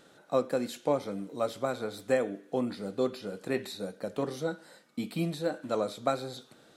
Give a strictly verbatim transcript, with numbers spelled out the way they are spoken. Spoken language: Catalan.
el que disposen les bases deu, onze, dotze, tretze, catorze i quinze de les bases